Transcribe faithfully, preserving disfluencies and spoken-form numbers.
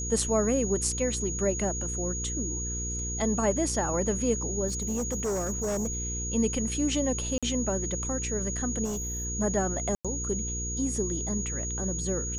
The soirée would scarcely break up before two, and by this hour the vehicle was to be at the door when, in the confusion occasioned by the departure of the company, Madame L. could easily enter it unobserved.